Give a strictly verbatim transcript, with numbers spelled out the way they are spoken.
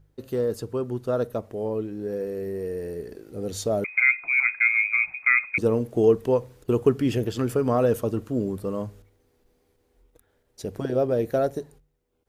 che se puoi buttare a capo il- eh, l'avversario, tira un colpo, te lo colpisci anche se non gli fai male, hai fatto il punto, no? Cioè, poi vabbè, i karate.